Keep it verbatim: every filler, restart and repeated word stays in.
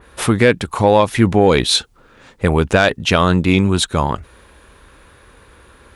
forget to call off your boys." And with that, John Dean was gone.